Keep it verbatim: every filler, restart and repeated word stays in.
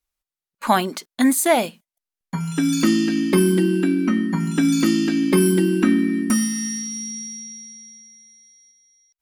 Point and say.